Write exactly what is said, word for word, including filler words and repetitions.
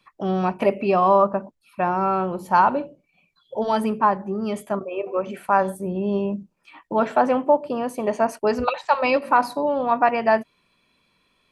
uma crepioca com frango, sabe? Umas empadinhas também eu gosto de fazer. Eu gosto de fazer um pouquinho assim dessas coisas, mas também eu faço uma variedade.